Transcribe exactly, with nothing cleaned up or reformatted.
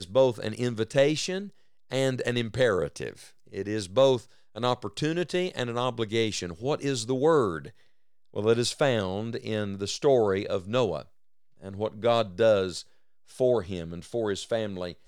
is both an invitation and an imperative. It is both an opportunity and an obligation. What is the word? Well, it is found in the story of Noah and what God does for him and for his family